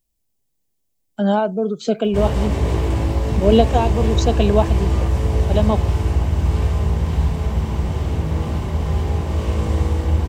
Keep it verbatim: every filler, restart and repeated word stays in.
انا قاعد برضو في سكن لوحدي. بقول لك قاعد برضو في سكن لوحدي. فلا موقف.